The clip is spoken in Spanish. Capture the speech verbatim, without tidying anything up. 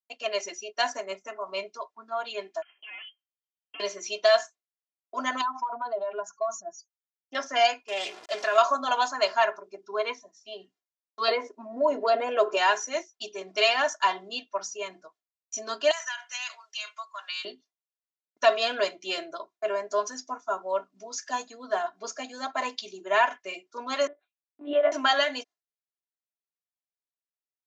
que necesitas en este momento una orientación, necesitas una nueva forma de ver las cosas. Yo sé que el trabajo no lo vas a dejar porque tú eres así, tú eres muy buena en lo que haces y te entregas al mil por ciento. Si no quieres darte un tiempo con él, también lo entiendo, pero entonces, por favor, busca ayuda, busca ayuda para equilibrarte. Tú no eres ni eres mala ni